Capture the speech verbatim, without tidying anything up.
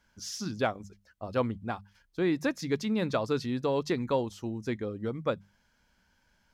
氏这样子啊，叫米娜。所以这几个纪念角色其实都建构出这个原本